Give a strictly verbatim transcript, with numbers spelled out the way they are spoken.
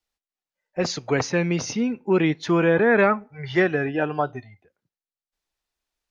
Aseggas-a Messi ur yetturar ara mgal Real Madrid.